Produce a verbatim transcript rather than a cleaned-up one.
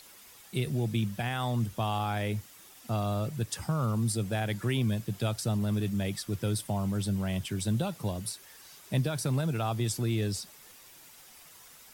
it will be bound by uh, the terms of that agreement that Ducks Unlimited makes with those farmers and ranchers and duck clubs. And Ducks Unlimited obviously is